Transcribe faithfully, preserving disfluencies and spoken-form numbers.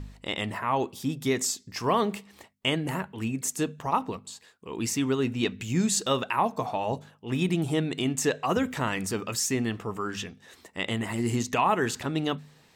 and how he gets drunk, and that leads to problems. We see really the abuse of alcohol leading him into other kinds of, of sin and perversion. And his daughters coming up